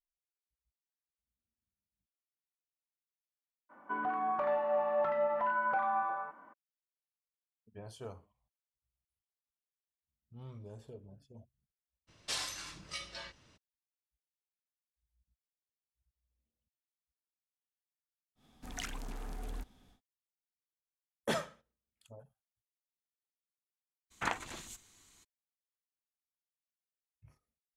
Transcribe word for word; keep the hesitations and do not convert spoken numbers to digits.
Bien sûr. Hmm, bien sûr, bien sûr. Ouais.